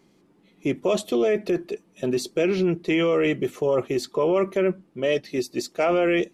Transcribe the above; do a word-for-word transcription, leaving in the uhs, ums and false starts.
He postulated a dispersion theory before his coworker made his discovery.